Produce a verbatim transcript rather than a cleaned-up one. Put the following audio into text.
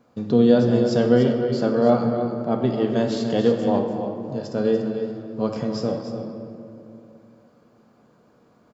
in two years and several, several public events scheduled for yesterday were cancelled.